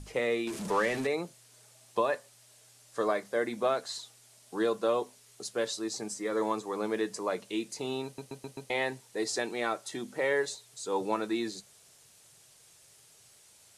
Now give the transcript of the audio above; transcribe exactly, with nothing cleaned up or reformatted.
K branding, but for like thirty bucks, real dope, especially since the other ones were limited to like eighteen. And they sent me out two pairs, so one of these